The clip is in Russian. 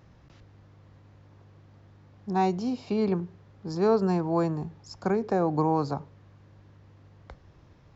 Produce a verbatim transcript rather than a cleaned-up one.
найди фильм звездные войны скрытая угроза